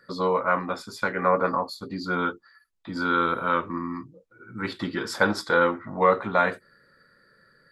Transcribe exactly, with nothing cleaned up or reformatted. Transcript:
Also ähm, das ist ja genau dann auch so diese, diese ähm, wichtige Essenz der Work-Life